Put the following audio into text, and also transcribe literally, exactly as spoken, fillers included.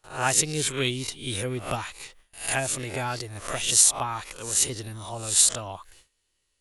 Lighting his weed, he hurried back, carefully guarding the precious spark that was hidden in the hollow stalk.